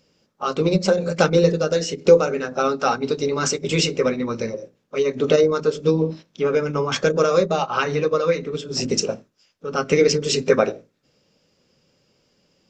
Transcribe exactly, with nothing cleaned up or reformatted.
আর তুমি কিন্তু স্যার তামিল এত তাড়াতাড়ি শিখতেও পারবে না, কারণ তা আমি তো তিন মাসে কিছুই শিখতে পারিনি বলতে গেলে। ওই এক দুটাই মাত্র শুধু কিভাবে আমার নমস্কার করা হয় বা হাই হ্যালো বলা হয় এটুকু শুধু শিখেছিলাম। তো তার থেকে বেশি কিছু শিখতে পারি।